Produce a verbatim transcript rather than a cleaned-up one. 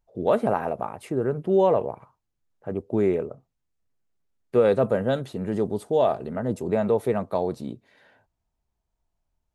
火起来了吧，去的人多了吧，它就贵了。对，它本身品质就不错，里面那酒店都非常高级。